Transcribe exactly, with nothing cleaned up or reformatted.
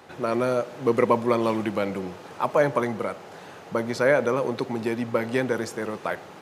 Nana beberapa bulan lalu di Bandung. Apa yang paling berat? Bagi saya adalah untuk menjadi bagian dari stereotype.